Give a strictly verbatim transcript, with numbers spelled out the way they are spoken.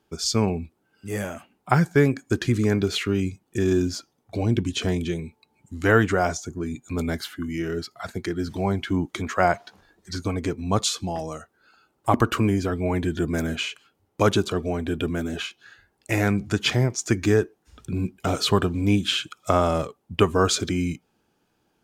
soon. Yeah. I think the T V industry is going to be changing very drastically in the next few years. I think it is going to contract. It is going to get much smaller. Opportunities are going to diminish. Budgets are going to diminish. And the chance to get uh, sort of niche uh, diversity